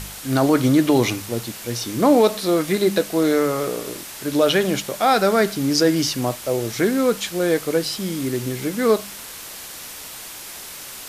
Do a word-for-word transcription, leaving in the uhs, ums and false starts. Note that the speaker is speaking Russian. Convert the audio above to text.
налоги не должен платить в России. Ну вот ввели такое предложение, что а давайте независимо от того, живет человек в России или не живет,